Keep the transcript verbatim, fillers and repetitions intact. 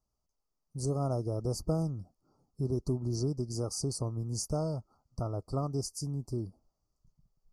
Durant la guerre d'Espagne, il est obligé d'exercer son ministère dans la clandestinité.